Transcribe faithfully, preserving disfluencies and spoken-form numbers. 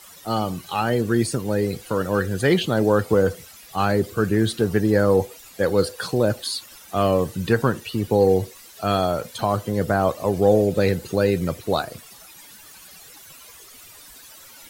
Um, I recently, for an organization I work with, I produced a video that was clips of different people uh, talking about a role they had played in a play.